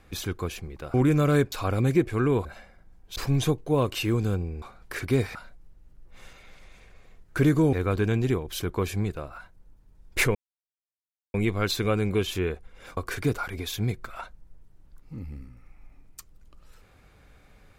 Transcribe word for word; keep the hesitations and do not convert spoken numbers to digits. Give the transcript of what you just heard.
있을 것입니다. 우리나라의 사람에게 별로 풍속과 기운은 크게, 그리고 해가 되는 일이 없을 것입니다. 병이 발생하는 것이 크게 다르겠습니까? 음.